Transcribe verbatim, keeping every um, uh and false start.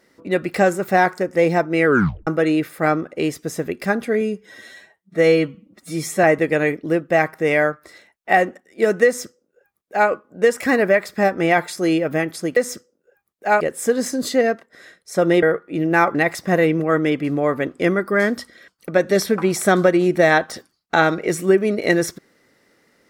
You know, because the fact that they have married somebody from a specific country, they decide they're going to live back there. And, you know, this uh, this kind of expat may actually eventually this, uh, get citizenship. So maybe you're you know, not an expat anymore, maybe more of an immigrant. But this would be somebody that um, is living in a